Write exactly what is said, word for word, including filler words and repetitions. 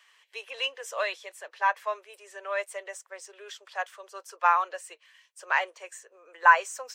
Wie gelingt es euch, jetzt eine Plattform wie diese neue Zendesk Resolution Plattform so zu bauen, dass sie zum einen Text leistungs